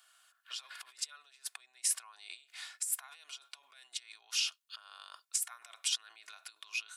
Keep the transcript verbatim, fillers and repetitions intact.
że odpowiedzialność jest po innej stronie i stawiam, że to będzie już e, standard przynajmniej dla tych dużych